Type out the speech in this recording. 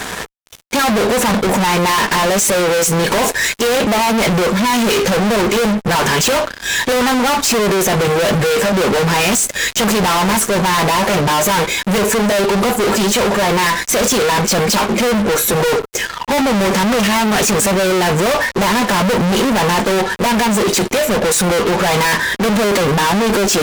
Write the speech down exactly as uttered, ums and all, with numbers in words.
Theo Bộ Quốc phòng Ukraine Alexei Reznikov, Kiev đã nhận được hai hệ thống đầu tiên vào tháng trước. Lầu Năm Góc chưa đưa ra bình luận về các biểu bom hai S. Trong khi đó, Moscow đã cảnh báo rằng việc phương Tây cung cấp vũ khí cho Ukraine sẽ chỉ làm trầm trọng thêm cuộc xung đột. Hôm mùng một tháng mười hai, Ngoại trưởng Sergei Lavrov đã cáo buộc Mỹ và NATO đang can dự trực tiếp vào cuộc xung đột Ukraine, đồng thời cảnh báo nguy cơ chiến